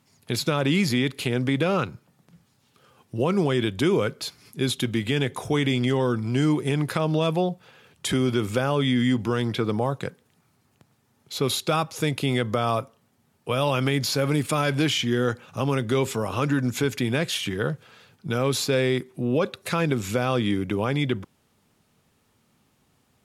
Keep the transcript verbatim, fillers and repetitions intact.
It's not easy. It can be done. One way to do it is to begin equating your new income level to the value you bring to the market. So stop thinking about, well, I made seventy-five this year, I'm going to go for one hundred fifty next year. No, say, what kind of value do I need to